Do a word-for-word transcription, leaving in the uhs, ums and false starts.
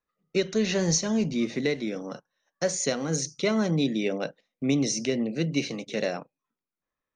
Iṭij ansa i d-yeflali, ass-a azekka ad nili, mi nezga nbedd i tnekra.